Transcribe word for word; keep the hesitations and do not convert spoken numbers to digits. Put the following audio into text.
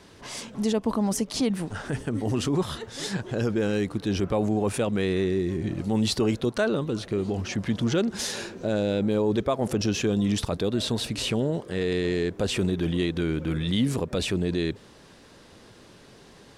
Déjà pour commencer, qui êtes-vous? Bonjour. Eh bien, écoutez, je ne vais pas vous refaire mes, mon historique total, hein, parce que bon, je suis plus tout jeune. Euh, mais au départ, en fait, je suis un illustrateur de science-fiction et passionné de, li- de, de livres, passionné des